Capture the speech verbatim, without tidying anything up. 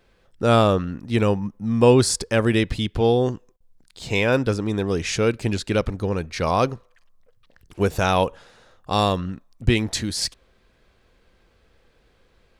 Um, you know, most everyday people can, doesn't mean they really should, can just get up and go on a jog without um, being too scared.